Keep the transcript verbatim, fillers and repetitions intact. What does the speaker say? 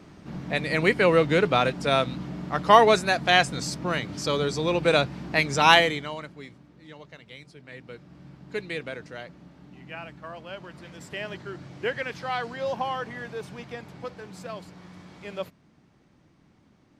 and and we feel real good about it. Um, our car wasn't that fast in the spring, so there's a little bit of anxiety knowing if we, you know, what kind of gains we made, but couldn't be at a better track. You got it, Carl Edwards and the Stanley crew. They're going to try real hard here this weekend to put themselves in the